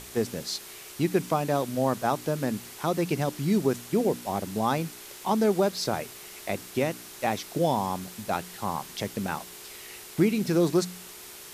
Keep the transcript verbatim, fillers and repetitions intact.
business. You can find out more about them and how they can help you with your bottom line on their website at get dash guam dot com. Check them out. Greeting to those listeners